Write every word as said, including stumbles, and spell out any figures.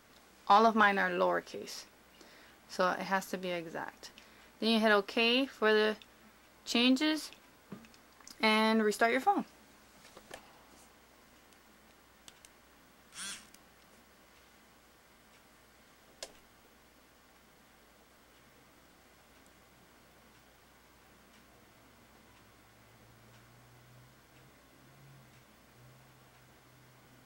All of mine are lowercase, so it has to be exact. Then you hit OK for the changes and restart your phone.